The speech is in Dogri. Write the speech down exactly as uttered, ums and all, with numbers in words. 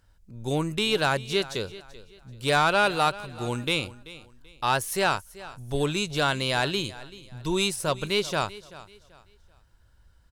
गोंडी राज्य च यारां लक्ख गोंडें आसेआ बोल्ली जाने आह्‌ली दूई सभनें शा